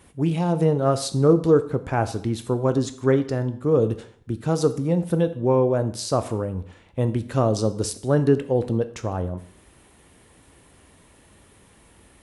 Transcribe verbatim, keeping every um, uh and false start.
We have in us nobler capacities for what is great and good because of the infinite woe and suffering, and because of the splendid ultimate triumph.